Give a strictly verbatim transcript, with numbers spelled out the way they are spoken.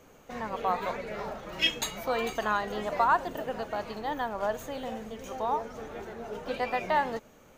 நாங்கள் பார்த்தோம். ஸோ இப்போ நான் நீங்கள் பார்த்துட்ருக்கிறது பார்த்தீங்கன்னா நாங்கள் வரிசையில் நின்றுட்டுருக்கோம். கிட்டத்தட்ட அங்கே